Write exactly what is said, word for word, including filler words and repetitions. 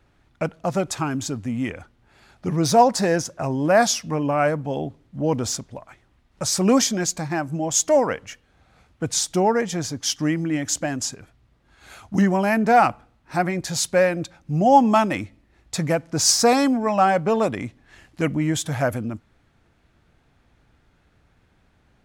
at other times of the year. The result is a less reliable water supply. A solution is to have more storage, but storage is extremely expensive. We will end up having to spend more money to get the same reliability that we used to have in the